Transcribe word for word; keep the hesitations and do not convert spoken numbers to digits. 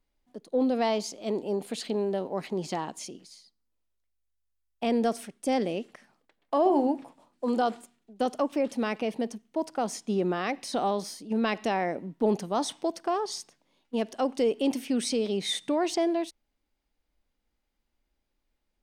het onderwijs en in verschillende organisaties. En dat vertel ik ook omdat dat ook weer te maken heeft met de podcast die je maakt. Zoals je maakt daar Bonte Was podcast. Je hebt ook de interviewserie Stoorzenders.